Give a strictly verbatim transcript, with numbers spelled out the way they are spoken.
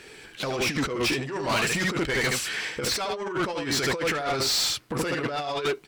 L S U coach in your mind, if you could pick, if, if Scott were to call you and say, Clay Travis, we're thinking about it,